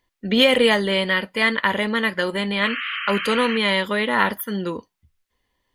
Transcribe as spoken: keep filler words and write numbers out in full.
Bi herrialdeen artean harremanak daudenean autonomia egoera hartzen du.